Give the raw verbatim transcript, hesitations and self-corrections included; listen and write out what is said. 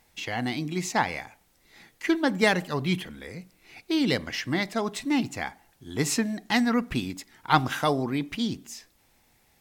شانا إنجليسايا. كل ما تجارك أوديتون لي إلى مشميتا وتنيتا listen and repeat عم خو repeat.